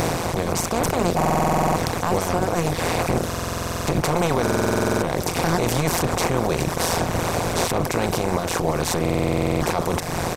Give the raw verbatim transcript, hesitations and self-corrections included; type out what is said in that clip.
Yes. Definitely. Absolutely. Well, tell me whether uh-huh. if you for two weeks stop drinking much water, so you couple